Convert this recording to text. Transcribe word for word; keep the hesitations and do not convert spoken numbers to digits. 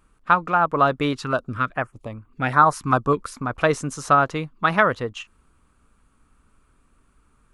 How glad will I be to let them have everything. My house, my books, my place in society, my heritage.